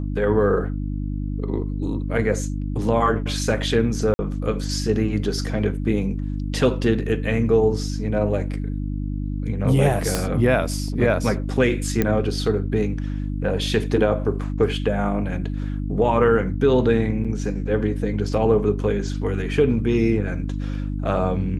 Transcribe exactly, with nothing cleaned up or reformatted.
there were, I guess, large sections of, of city just kind of being tilted at angles, you know, like, you know, yes, like, uh, yes, like, yes. like plates, you know, just sort of being uh, shifted up or pushed down, and water and buildings and everything just all over the place where they shouldn't be. And, um,